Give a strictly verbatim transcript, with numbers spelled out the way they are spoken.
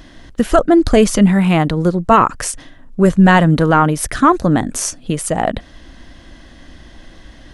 The footman placed in her hand a little box, "With Madame Delaunay's compliments," he said.